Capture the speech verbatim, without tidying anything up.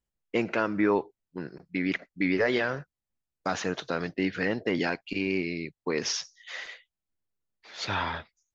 En cambio, mm, vivir, vivir allá va a ser totalmente diferente, ya que, pues, o sea,